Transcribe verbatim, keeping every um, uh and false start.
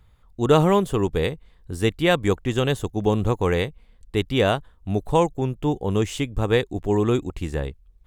উদাহৰণস্বৰূপে, যেতিয়া ব্যক্তিজনে চকু বন্ধ কৰে, তেতিয়া মুখৰ কোণটো অনৈচ্ছিকভাৱে ওপৰলৈ উঠি যায়।